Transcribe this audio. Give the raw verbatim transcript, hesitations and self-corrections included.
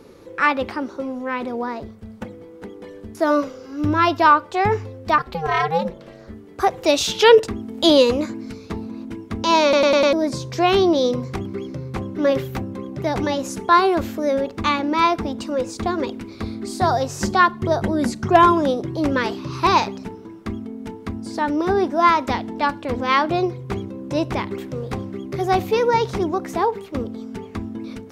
I had to come home right away. So my doctor, Doctor Loudon, put this shunt in, and it was draining my, the, my spinal fluid automatically to my stomach. So it stopped what was growing in my head. So I'm really glad that Doctor Loudon did that for me, because I feel like he looks out for me.